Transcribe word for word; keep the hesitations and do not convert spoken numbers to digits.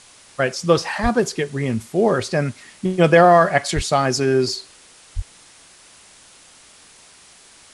right? So those habits get reinforced. And, you know, there are exercises